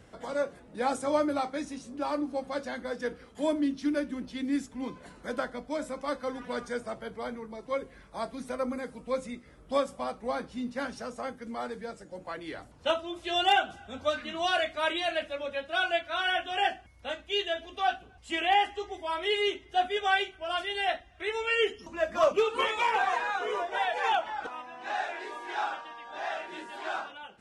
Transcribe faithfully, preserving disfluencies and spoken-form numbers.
Ia să oameni la pensie și de anul vom face angajări. O minciună de un cinist clun. Păi dacă poți să facă lucrul acesta pentru anii următori, atunci să rămână cu toții, toți patru ani, cinci ani, șase ani, cât mai are viață compania. Să funcționăm în continuare carierele termocentrale care doresc. Să închidem cu totul. Și restul cu familii să fim aici, pe la mine, primul ministru. Nu plecăm! Nu plecăm! Nu plecăm!